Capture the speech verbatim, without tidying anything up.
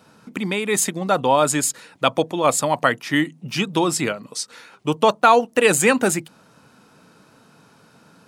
Primeira e segunda doses da população a partir de doze anos. Do total, trezentas e